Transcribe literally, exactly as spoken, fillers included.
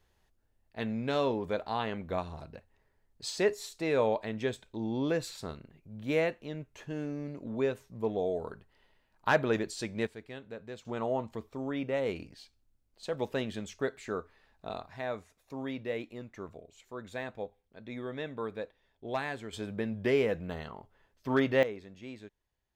and know that I am God. Sit still and just listen. Get in tune with the Lord. I believe it's significant that this went on for three days. Several things in Scripture uh, have three-day intervals. For example, do you remember that Lazarus has been dead now three days, and Jesus